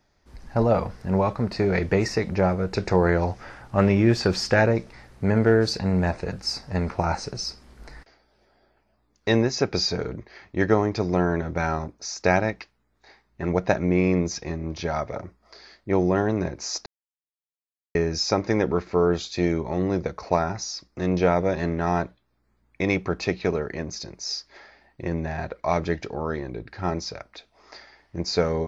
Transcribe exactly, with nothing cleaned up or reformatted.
Hello, and welcome to a basic Java tutorial on the use of static members and methods in classes. In this episode, you're going to learn about static and what that means in Java. You'll learn that static is something that refers to only the class in Java and not any particular instance in that object-oriented concept. And so